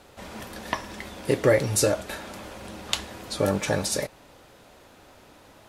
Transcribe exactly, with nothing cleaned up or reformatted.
it brightens up. That's what I'm trying to say.